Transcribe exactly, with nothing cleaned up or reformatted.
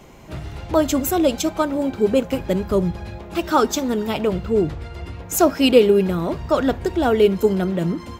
Bọn chúng ra lệnh cho con hung thú bên cạnh tấn công. Thạch Hạo chẳng ngần ngại đồng thủ. Sau khi đẩy lùi nó, cậu lập tức lao lên vùng nắm đấm,